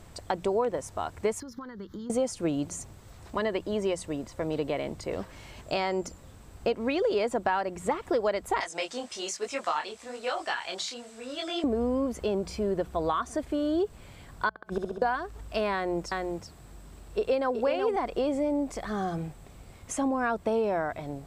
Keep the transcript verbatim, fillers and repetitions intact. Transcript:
adore this book. This was one of the easiest reads, one of the easiest reads for me to get into. And it really is about exactly what it says, making peace with your body through yoga. And she really moves into the philosophy of yoga and, and in a way in a, that isn't um, somewhere out there and